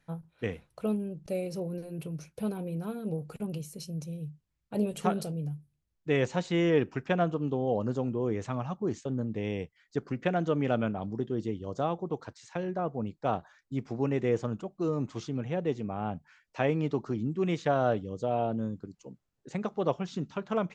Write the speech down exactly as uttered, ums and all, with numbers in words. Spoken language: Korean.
네. 그런 데에서 오는 좀 불편함이나 뭐 그런 게 있으신지 아니면 좋은 사, 점이나. 네, 사실 불편한 점도 어느 정도 예상을 하고 있었는데, 이제 불편한 점이라면 아무래도 이제 여자하고도 같이 살다 보니까 이 부분에 대해서는 조금 조심을 해야 되지만, 다행히도 그 인도네시아 여자는 그좀 생각보다 훨씬 털털한